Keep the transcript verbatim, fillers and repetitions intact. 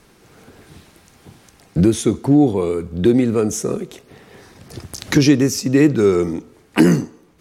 de ce cours deux mille vingt-cinq que j'ai décidé de,